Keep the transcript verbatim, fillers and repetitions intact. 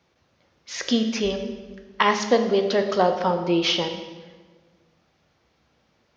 Ski team, Aspen Winter Club Foundation.